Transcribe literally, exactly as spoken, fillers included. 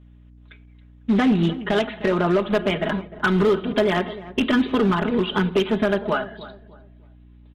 D'allí cal extreure blocs de pedra, en brut o tallats, i transformar-los en peces adequades.